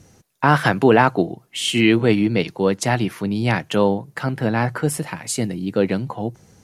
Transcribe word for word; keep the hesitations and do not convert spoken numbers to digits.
阿罕布拉谷是位于美国加利福尼亚州康特拉科斯塔县的一个人口